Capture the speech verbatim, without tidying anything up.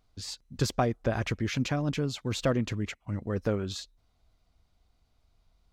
despite the attribution challenges, we're starting to reach a point where those